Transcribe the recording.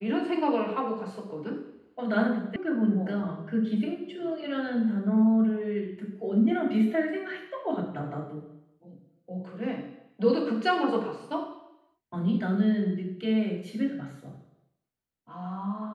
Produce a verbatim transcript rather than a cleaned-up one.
이런 생각을 하고 갔었거든. 어 나는 그때 생각해보니까 그 기생충이라는 단어를 듣고 언니랑 비슷하게 생각했던 것 같다 나도. 어, 어 그래? 너도 극장 가서 봤어? 아니 나는 늦게 집에서 봤어. 아